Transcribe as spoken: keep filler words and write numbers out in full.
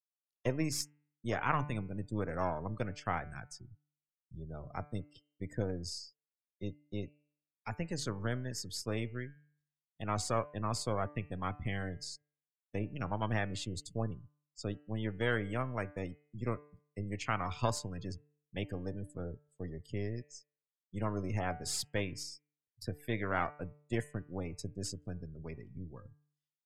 at least, yeah, I don't think I'm going to do it at all. I'm going to try not to, you know, I think because it, it, I think it's a remnants of slavery. And also, and also I think that my parents, they, you know, my mom had me, she was twenty. So when you're very young like that, you don't, and you're trying to hustle and just make a living for, for your kids, you don't really have the space to figure out a different way to discipline than the way that you were.